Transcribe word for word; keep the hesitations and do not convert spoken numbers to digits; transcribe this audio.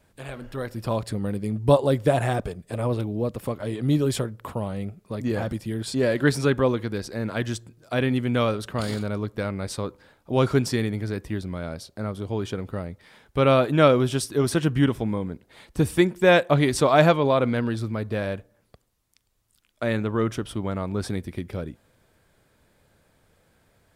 and haven't directly talked to him or anything, but like that happened, and I was like, "What the fuck?" I immediately started crying, like yeah. happy tears. Yeah, Grayson's like, "Bro, look at this," and I just I didn't even know I was crying, and then I looked down and I saw, well, I couldn't see anything because I had tears in my eyes, and I was like, "Holy shit, I'm crying." But uh, no, it was just it was such a beautiful moment to think that. Okay, so I have a lot of memories with my dad, and the road trips we went on listening to Kid Cudi.